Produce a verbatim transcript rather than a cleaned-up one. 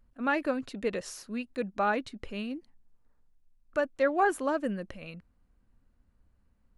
Am I going to bid a sweet goodbye to pain? But there was love in the pain.